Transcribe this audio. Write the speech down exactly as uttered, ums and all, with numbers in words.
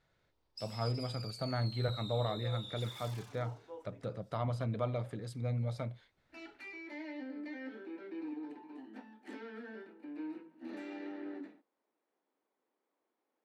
طب هيقول لي مثلا طب استنى هنجيلك هندور عليها هنكلم حد بتاع. طب طب تعالى مثلا نبلغ في الاسم ده إن مثلا.